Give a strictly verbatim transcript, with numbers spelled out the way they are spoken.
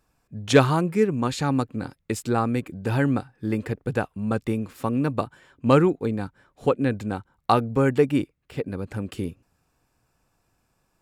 Jahangir ꯃꯁꯥꯃꯛꯅ Islamic ꯙꯔꯃ ꯂꯤꯡꯈꯠꯄꯗ ꯃꯇꯦꯡ ꯐꯪꯅꯕ ꯃꯔꯨꯑꯣꯏꯅ ꯍꯣꯠꯅꯗꯨꯅ ꯑꯛꯕꯔꯗꯒꯤ ꯈꯦꯠꯅꯕ ꯊꯝꯈꯤ꯫